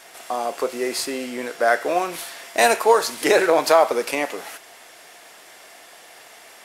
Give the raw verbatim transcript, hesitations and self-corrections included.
uh, put the A C unit back on, and of course get it on top of the camper.